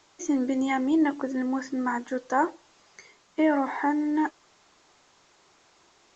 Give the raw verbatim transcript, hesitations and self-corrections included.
lmut n Binyamin akked lmut n Meɛǧuṭa, iṛuḥen